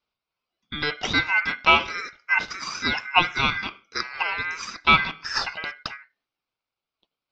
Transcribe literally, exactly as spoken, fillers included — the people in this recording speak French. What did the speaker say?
Le prévôt de Paris, officier Azon, est mort disparu sur le temps.